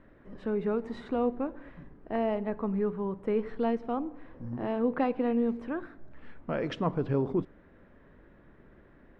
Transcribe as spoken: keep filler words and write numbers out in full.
sowieso te slopen. Uh, en daar kwam heel veel tegengeluid van. Uh, hoe kijk je daar nu op terug? Maar ik snap het heel goed.